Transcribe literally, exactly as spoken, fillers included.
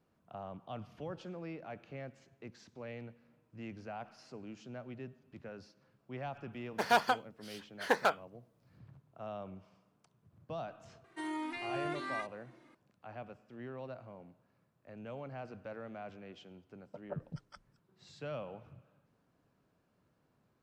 Um, unfortunately, I can't explain the exact solution that we did because we have to be able to control information at some level. Um, but I am a father. I have a three-year-old at home, and no one has a better imagination than a three-year-old. So